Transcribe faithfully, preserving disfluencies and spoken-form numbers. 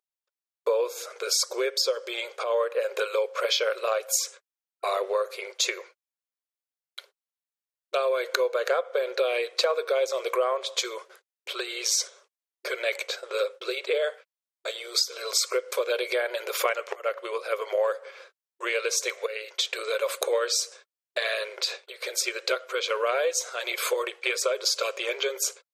Both the squibs are being powered and the low-pressure lights are working too. Now I go back up and I tell the guys on the ground to please connect the bleed air. I used a little script for that again. In the final product we will have a more realistic way to do that, of course. And you can see the duct pressure rise. I need forty P S I to start the engines.